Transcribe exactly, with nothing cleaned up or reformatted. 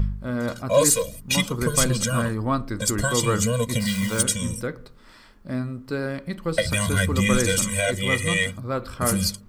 Uh, at also, least most of the files I wanted to recover is there intact, and uh, it was a successful operation. It was not that hard